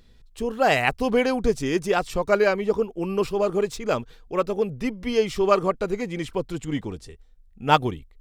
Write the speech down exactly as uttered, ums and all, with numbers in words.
চোররা এত বেড়ে উঠেছে যে আজ সকালে আমি যখন অন্য শোবার ঘরে ছিলাম ওরা তখন দিব্যি এই শোবার ঘরটা থেকে জিনিসপত্র চুরি করেছে। নাগরিক